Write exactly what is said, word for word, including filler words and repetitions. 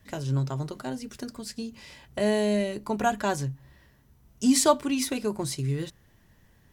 casas não estavam tão caras e, portanto, consegui uh, comprar casa. E só por isso é que eu consigo viver.